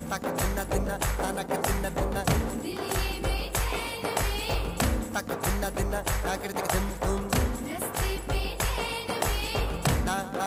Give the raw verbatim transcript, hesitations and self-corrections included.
तक दिना दिना तनक दिना दिना दिलिये में चैन में तक दिना दिना आकृतिक धुम धुम रस्ते पे नैन में ना